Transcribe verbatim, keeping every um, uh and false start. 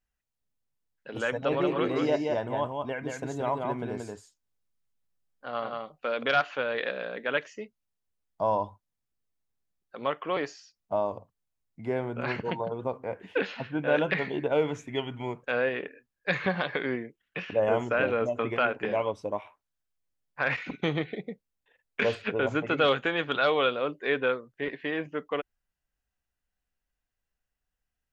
اللاعب ده السنه دي اللي مراكش. هي يعني هو لعب السنه دي معاهم في الام ال اس. اه فبيلعب في آه، جالاكسي. اه مارك رويس. اه جامد موت والله. بض- حسيت انها لفه بعيده قوي بس جامد موت. اي لا يا عم بس انت عايز طلعت جامد استمتعت في يعني. اللعبه بصراحه. بس بس انت محتاجين. توهتني في الاول، انا قلت ايه ده، في في ايه في الكوره